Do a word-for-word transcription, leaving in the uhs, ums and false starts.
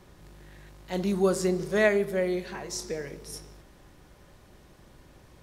And he was in very, very high spirits.